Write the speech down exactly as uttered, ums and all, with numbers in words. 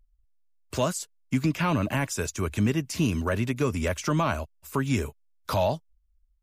Plus, you can count on access to a committed team ready to go the extra mile for you. Call,